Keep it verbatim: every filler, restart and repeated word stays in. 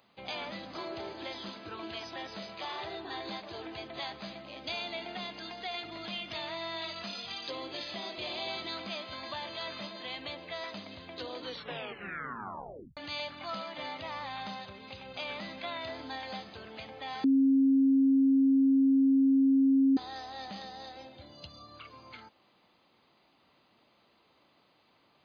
Él cumple sus promesas, calma la tormenta, en él está tu seguridad. Todo está bien aunque tu barca se estremezca, todo está bien. Mejorará, él calma la tormenta.